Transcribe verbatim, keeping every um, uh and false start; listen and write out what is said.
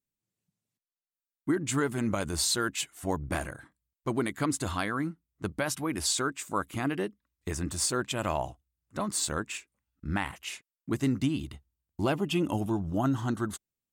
We're driven by the search for better. But when it comes to hiring, the best way to search for a candidate isn't to search at all. Don't search. Match with Indeed. Leveraging over one hundred